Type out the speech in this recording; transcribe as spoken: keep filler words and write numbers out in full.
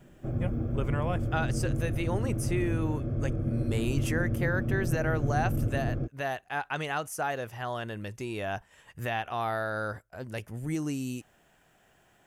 you know, living her life. Uh, so the the only two like major characters that are left that that uh, I mean, outside of Helen and Medea, that are uh, like really